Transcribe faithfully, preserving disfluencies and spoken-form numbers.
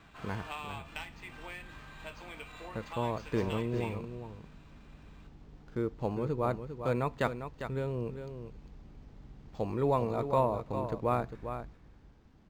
นะฮะแล้วก็ตื่นก็ง่วงคือผมรู้สึกว่าเออนอกจากนอกจากเรื่องเรื่องผมร่วงแล้วก็ผมรู้สึกว่า